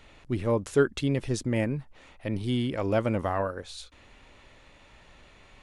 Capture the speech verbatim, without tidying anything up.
We held thirteen of his men, and he eleven of ours.